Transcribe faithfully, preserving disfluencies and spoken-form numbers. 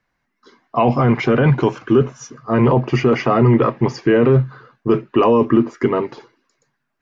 Auch ein Tscherenkow-Blitz, eine optische Erscheinung der Atmosphäre, wird Blauer Blitz genannt.